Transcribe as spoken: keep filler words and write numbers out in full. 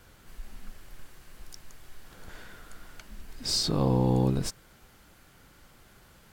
So let's